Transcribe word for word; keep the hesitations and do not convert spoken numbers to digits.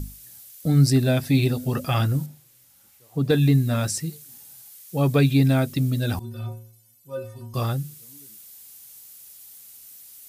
उन्ज़िला फ़ीहिल क़ुरआनु हुदल लिन्नासि व बय्यिनातिम मिनल हुदा वल फ़ुरक़ान।